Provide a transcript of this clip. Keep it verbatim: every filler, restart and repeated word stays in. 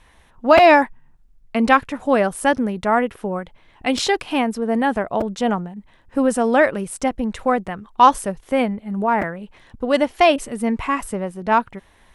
Where?" And Doctor Hoyle suddenly darted forward and shook hands with another old gentleman, who was alertly stepping toward them, also thin and wiry, but with a face as impassive as the doctor.